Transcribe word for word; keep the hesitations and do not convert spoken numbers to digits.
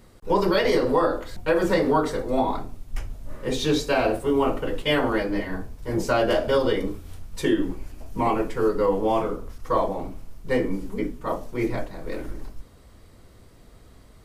Well, the radio works. Everything works at one. It's just that if we want to put a camera in there inside that building to monitor the water problem, then we'd, probably, we'd have to have internet.